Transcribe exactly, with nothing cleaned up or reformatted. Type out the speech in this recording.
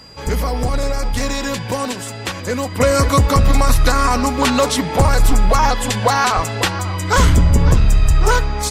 If I want it, I get it in bundles. Ain't no player could copy my style. No one know you boy, too wild, too wild.